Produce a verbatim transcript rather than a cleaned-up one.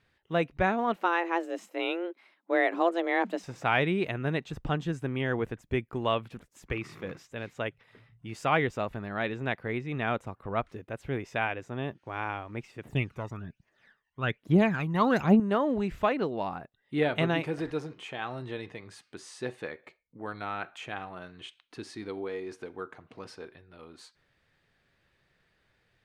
Like, Babylon five has this thing where it holds a mirror up to society, and then it just punches the mirror with its big gloved space fist. And it's like, you saw yourself in there, right? Isn't that crazy? Now it's all corrupted. That's really sad, isn't it? Wow. Makes you think, doesn't it? Like, yeah, I know it. I know we fight a lot. Yeah, but and because I, it doesn't challenge anything specific, we're not challenged to see the ways that we're complicit in those